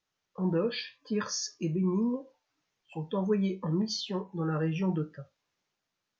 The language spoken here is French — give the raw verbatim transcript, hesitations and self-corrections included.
Andoche, Thyrse et Bénigne sont envoyés en mission dans la région d'Autun.